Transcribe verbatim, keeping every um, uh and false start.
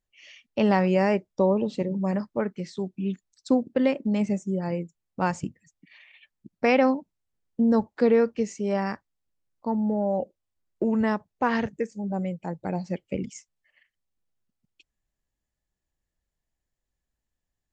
en la vida de todos los seres humanos porque suple, suple necesidades básicas. Pero no creo que sea como una parte fundamental para ser feliz.